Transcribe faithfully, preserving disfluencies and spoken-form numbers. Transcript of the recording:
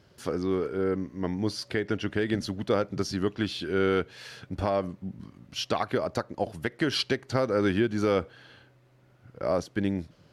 Also ähm, man muss Caitlin Chookagian zugutehalten, dass sie wirklich äh, ein paar starke Attacken auch weggesteckt hat. Also hier dieser ja, Spinning